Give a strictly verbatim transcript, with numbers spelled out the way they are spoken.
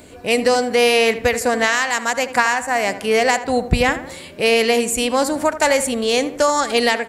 en donde el personal, amas de casa de aquí de La Tupia, eh, les hicimos un fortalecimiento en la